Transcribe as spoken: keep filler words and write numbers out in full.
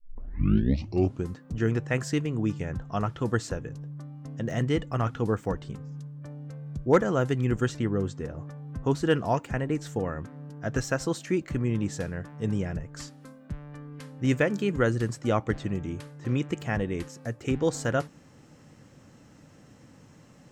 opened during the Thanksgiving weekend on October seventh and ended on October fourteenth. Ward eleven University Rosedale hosted an all-candidates forum at the Cecil Street Community Center in the Annex. The event gave residents the opportunity to meet the candidates at tables set up